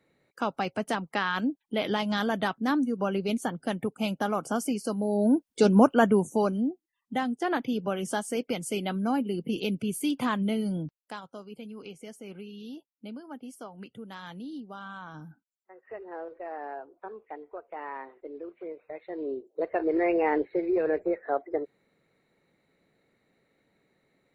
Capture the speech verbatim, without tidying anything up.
เข้าไปประจำการและรายงานระดับน้ำอยู่บริเวณสันเขื่อนทุกแห่งตลอดยี่สิบสี่ชั่วโมงจนหมดฤดูฝนดังเจ้าหน้าที่บริษัทเซเปียนเซน้ำน้อยหรือ พี เอ็น พี ซี ทานหนึ่งกล่าวต่อวิทยุเอเชียเสรีในเมื่อวันที่สองมิถุนายนนี้ว่าทางเขื่อนเฮาก็ทำกันกว่ากาเป็นรูทีนเซสชั่นและก็มีหน่วยงานซีวิลที่เขาประจำ